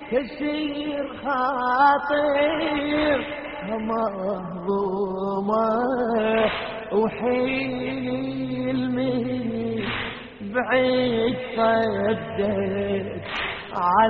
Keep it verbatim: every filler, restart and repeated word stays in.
كثير خاطر مظلومة وحلمي بعيد صدق